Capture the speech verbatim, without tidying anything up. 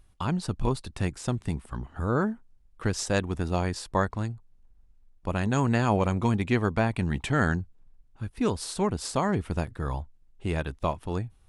I'm supposed to take something from her? Chris said with his eyes sparkling. But I know now what I'm going to give her back in return. I feel sort of sorry for that girl, he added thoughtfully.